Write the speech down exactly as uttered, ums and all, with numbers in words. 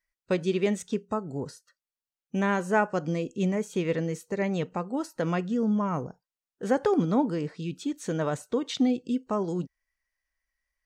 по-деревенски погост. На западной и на северной стороне погоста могил мало, зато много их ютится на восточной и полуденной.